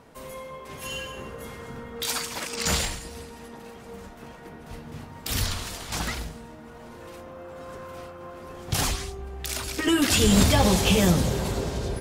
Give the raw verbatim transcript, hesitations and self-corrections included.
Blue team double kill.